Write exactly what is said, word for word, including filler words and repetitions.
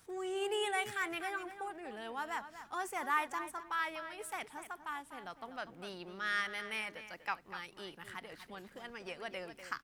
อุ้ยดีเลยค่ะนี่ก็ยังพูดอยู่เลยว่าแบบเออเสียดายจังสปายังไม่เสร็จถ้าสปาเสร็จเราต้องแบบดีมากแน่ๆเดี๋ยวจะกลับมาอีกนะคะเดี๋ยวชวนเพื่อนมาเยอะกว่าเดิมค่ะ